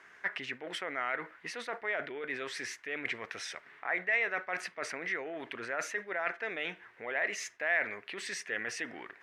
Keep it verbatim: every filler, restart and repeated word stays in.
de Bolsonaro e seus apoiadores ao sistema de votação. A ideia da participação de outros é assegurar também um olhar externo que o sistema é seguro.